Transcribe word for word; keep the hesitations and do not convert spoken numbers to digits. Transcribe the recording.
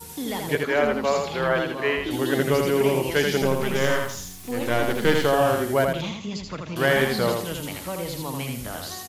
Get the other boats, they're at the beach. We're going to go do a little fishing over there. And uh, the fish are already wet, ready, so.